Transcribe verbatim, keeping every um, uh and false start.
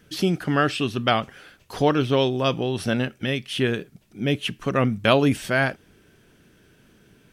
I've seen commercials about cortisol levels and it makes you makes you put on belly fat.